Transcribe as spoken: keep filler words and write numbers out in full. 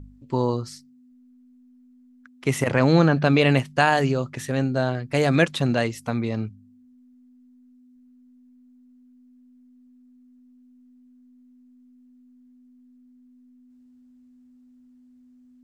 Equipos, que se reúnan también en estadios, que se venda, que haya merchandise también.